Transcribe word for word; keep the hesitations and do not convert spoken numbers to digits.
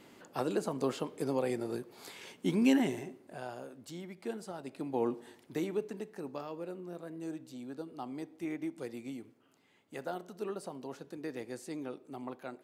അതിലെ സന്തോഷം എന്ന് പറയുന്നത് ഇങ്ങനെ ജീവിക്കാൻ സാധിക്കുമ്പോൾ ദൈവത്തിൻ്റെ കൃപാവരം നിറഞ്ഞൊരു ജീവിതം നമ്മെ തേടി വരികയും യഥാർത്ഥത്തിലുള്ള സന്തോഷത്തിൻ്റെ രഹസ്യങ്ങൾ നമ്മൾ